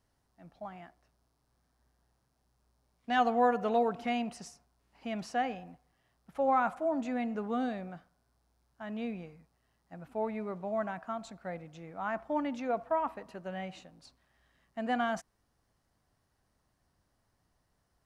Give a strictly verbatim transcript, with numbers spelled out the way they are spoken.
and plant. Now the word of the Lord came to him, saying, Before I formed you in the womb, I knew you, and before you were born, I consecrated you. I appointed you a prophet to the nations. And then I